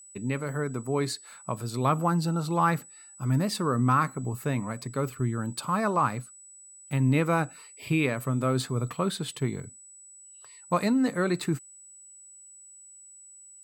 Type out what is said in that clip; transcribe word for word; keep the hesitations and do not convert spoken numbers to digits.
He'd never heard the voice of his loved ones in his life. I mean, that's a remarkable thing, right? To go through your entire life and never hear from those who are the closest to you. Well, in the early two thousands,